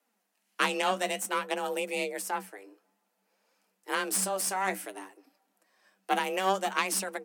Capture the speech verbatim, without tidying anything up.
I know that it's not going to alleviate your suffering. And I'm so sorry for that. But I know that I serve a